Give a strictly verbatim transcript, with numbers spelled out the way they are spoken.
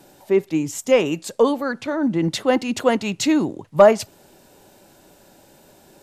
fifty states overturned in twenty twenty-two. Vice